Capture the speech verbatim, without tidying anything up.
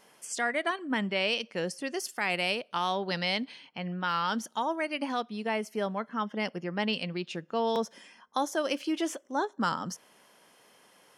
Started on Monday. It goes through this Friday. All women and moms, all ready to help you guys feel more confident with your money and reach your goals. Also, if you just love moms.